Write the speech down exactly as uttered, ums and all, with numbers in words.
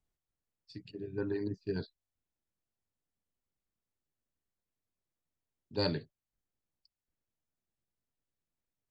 Si quieres, dale a iniciar. Dale.